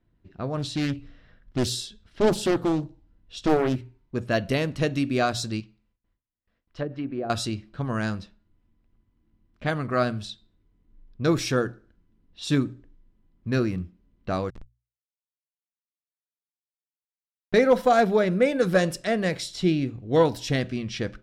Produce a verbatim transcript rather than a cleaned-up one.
I want to see this full circle story with that damn Ted DiBiase. Ted DiBiase, come around. Cameron Grimes, no shirt, suit, million dollars. Fatal five-way main event N X T World Championship.